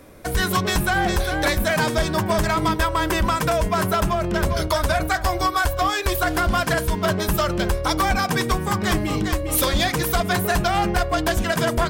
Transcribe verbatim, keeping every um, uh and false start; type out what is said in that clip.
Preciso dizer, terceira vez no programa minha mãe me mandou o passaporte. Conversa com Gomaston e saca mate é super de sorte. Agora apito um foco em mim. Sonhei que sou vencedor depois de escrever com a